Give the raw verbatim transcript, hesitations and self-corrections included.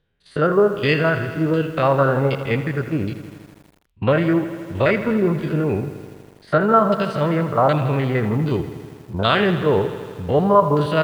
server లేదా receiver కావాలనే ఎంపికకి మరియు వైపుని ఎంపికను సన్నాహక సమయం ప్రారంభమయ్యే ముందు నాణ్యంతో బొమ్మ బుర్సా